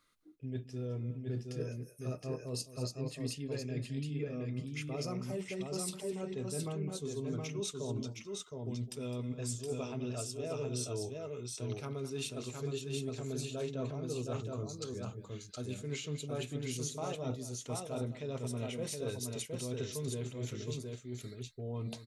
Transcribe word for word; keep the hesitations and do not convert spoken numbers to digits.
mit, ähm, mit, mit, äh, mit äh, aus, aus, aus intuitiver aus Energie, Energie, Sparsamkeit, Sparsamkeit hat, denn wenn man zu so einem Entschluss kommt und ähm, es so behandelt, als wäre es so, dann kann man sich, also finde ich, irgendwie kann man sich leichter auf andere Sachen konzentrieren. Also ich finde schon zum Beispiel dieses Fahrrad, dieses, das gerade im Keller von meiner Schwester ist, das bedeutet schon sehr viel für mich. Und